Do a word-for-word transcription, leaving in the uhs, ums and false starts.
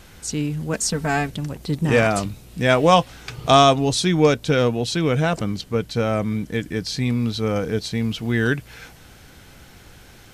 see what survived and what did not. Yeah, yeah. Well, uh, we'll see what uh, we'll see what happens, but um, it, it seems uh, it seems weird.